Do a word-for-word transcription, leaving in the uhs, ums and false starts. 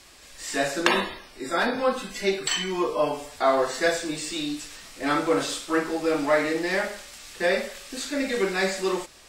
sesame is I'm going to take a few of our sesame seeds and I'm going to sprinkle them right in there. Okay? This is going to give a nice little